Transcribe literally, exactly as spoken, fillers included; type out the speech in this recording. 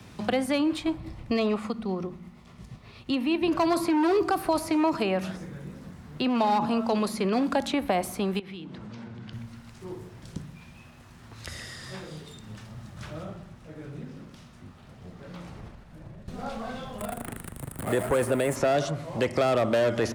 o presente nem o futuro. E vivem como se nunca fossem morrer. E morrem como se nunca tivessem vivido. Depois da mensagem, declaro aberta a